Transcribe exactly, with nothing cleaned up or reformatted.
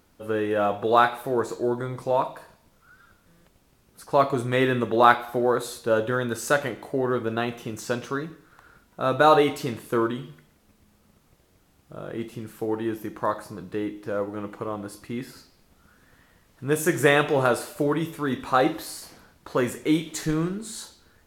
The uh, Black Forest organ clock. This clock was made in the Black Forest uh, during the second quarter of the nineteenth century, uh, about eighteen thirty. Uh, eighteen forty is the approximate date uh, we're going to put on this piece. And this example has forty-three pipes, plays eight tunes,